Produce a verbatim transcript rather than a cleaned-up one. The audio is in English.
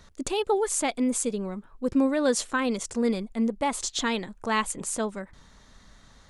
The table was set in the sitting room, with Marilla's finest linen and the best china, glass, and silver.